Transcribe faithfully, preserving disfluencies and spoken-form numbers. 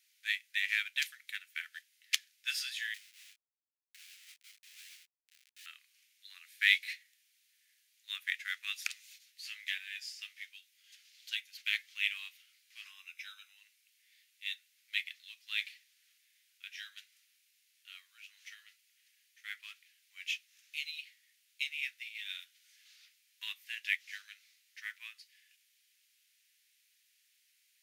They they have a different kind of fabric. This is your um, a lot of fake, a lot of fake tripods. Some some guys, some people will take this back plate off, put on a German one, and make it look like a German, uh, original German tripod. Which any any of the uh, authentic German tripods